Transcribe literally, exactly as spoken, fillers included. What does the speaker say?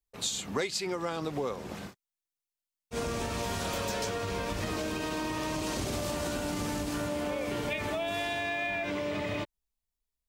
It's racing around the world.